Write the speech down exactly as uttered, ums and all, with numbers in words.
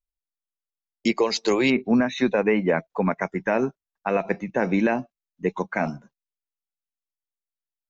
I construí una ciutadella com a capital a la petita vila de Kokand.